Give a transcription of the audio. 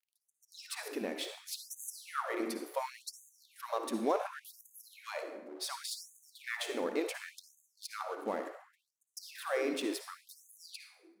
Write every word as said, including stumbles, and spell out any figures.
Tooth connections. Radio to the phone from up to one hundred feet away, so a connection or internet is not required. Range is from